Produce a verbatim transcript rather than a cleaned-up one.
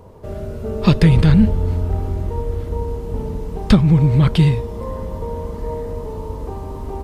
Atainan tamun mage